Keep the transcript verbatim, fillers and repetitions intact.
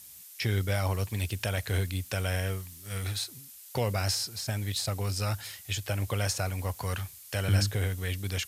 csőbe, ahol ott mindenki teleköhögít, tele kolbász szendvics szagozza, és utána, amikor leszállunk, akkor tele lesz köhögve és büdös